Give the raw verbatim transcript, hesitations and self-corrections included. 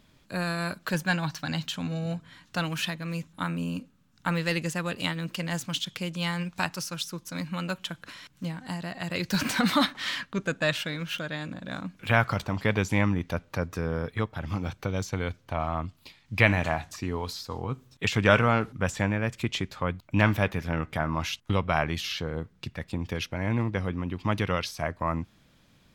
közben ott van egy csomó tanulság, ami, ami, amivel igazából élnünk kéne. Ez most csak egy ilyen pátoszos cucc, amit mondok, csak ja, erre, erre jutottam a kutatásaim során. Erre. Rá akartam kérdezni, említetted jó pár mondattal ezelőtt a generáció szót, és hogy arról beszélnél egy kicsit, hogy nem feltétlenül kell most globális kitekintésben élnünk, de hogy mondjuk Magyarországon